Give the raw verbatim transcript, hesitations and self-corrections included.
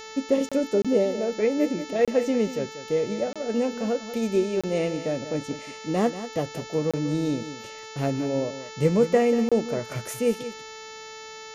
いた人とね、なんかエネルギー歌い始めちゃって、いやーなんかハッピーでいいよねみたいな感じになったところに、あのデモ隊の方から拡声器